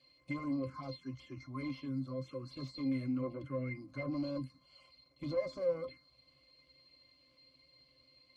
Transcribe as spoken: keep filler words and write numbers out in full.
dealing with hostage situations, also assisting in overthrowing government. He's also